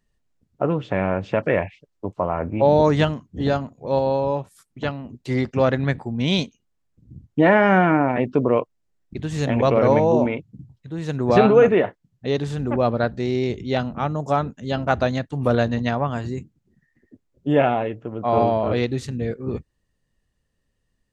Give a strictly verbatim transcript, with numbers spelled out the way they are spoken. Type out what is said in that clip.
Aduh, saya siapa ya? Lupa lagi. Oh, yang yang oh yang dikeluarin Megumi. Ya, itu bro, Itu season yang dua bro. dikeluarin Megumi. Itu season dua. Season dua itu ya? Iya, itu season dua berarti yang anu kan yang katanya tumbalannya nyawa nggak sih? Iya, itu betul Oh, betul. iya itu season dua.